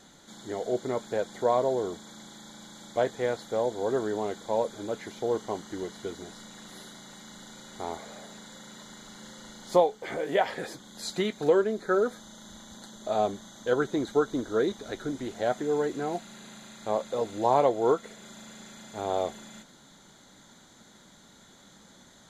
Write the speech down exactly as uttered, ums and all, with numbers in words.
you know, open up that throttle or bypass valve or whatever you want to call it, and let your solar pump do its business. Uh, so, yeah, steep learning curve. Um, everything's working great. I couldn't be happier right now. Uh, a lot of work. Uh,